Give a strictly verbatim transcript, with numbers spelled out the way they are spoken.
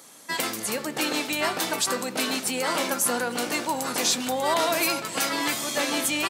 Где бы ты ни бегал, там что бы ты ни делал, там все равно ты будешь мой. Никуда не денешься.